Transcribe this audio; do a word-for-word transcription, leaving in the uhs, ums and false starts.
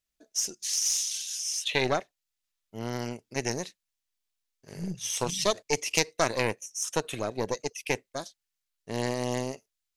s- s- şeyler, hmm, ne denir? Ee, sosyal etiketler, evet, statüler ya da etiketler, ee,